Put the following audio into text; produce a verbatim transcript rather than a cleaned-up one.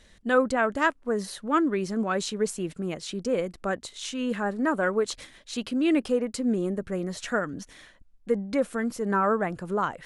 No doubt that was one reason why she received me as she did, but she had another which she communicated to me in the plainest terms, the difference in our rank of life.